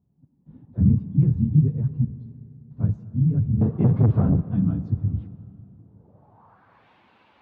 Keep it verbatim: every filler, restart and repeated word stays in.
damit ihr sie wieder erkennt, falls ihr hier irgendwann einmal zufällig